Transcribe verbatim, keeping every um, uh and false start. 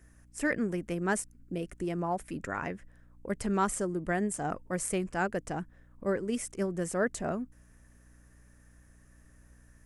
Certainly they must make the Amalfi Drive, or Tommaso Lubrenza, or Saint Agata, or at least Il Deserto.